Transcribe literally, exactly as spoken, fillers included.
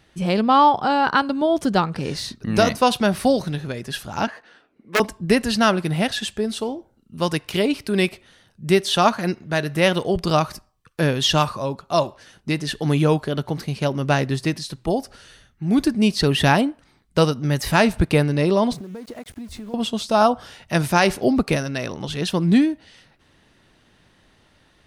helemaal uh, aan de mol te danken is. Nee. Dat was mijn volgende gewetensvraag. Want dit is namelijk een hersenspinsel wat ik kreeg toen ik dit zag. En bij de derde opdracht uh, zag ook... oh, dit is om een joker en er komt geen geld meer bij, dus dit is de pot. Moet het niet zo zijn dat het met vijf bekende Nederlanders... een beetje Expeditie Robinson-stijl... en vijf onbekende Nederlanders is? Want nu...